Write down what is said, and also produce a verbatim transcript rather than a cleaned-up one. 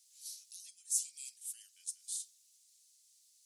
Ollie, what does he mean for your business?